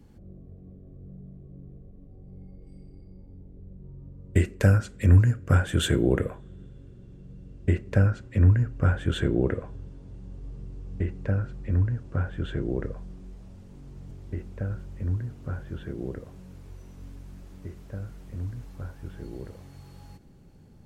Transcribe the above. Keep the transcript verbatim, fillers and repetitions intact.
Estás en un espacio seguro. Estás en un espacio seguro. Estás en un espacio seguro. Estás en un espacio seguro. Estás en un espacio seguro.